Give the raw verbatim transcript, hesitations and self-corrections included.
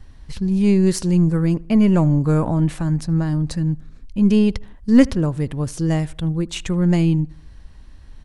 little use lingering any longer on Phantom Mountain. Indeed, little of it was left on which to remain.